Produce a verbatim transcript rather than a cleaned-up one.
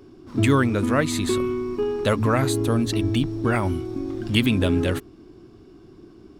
During the dry season, their grass turns a deep brown, giving them their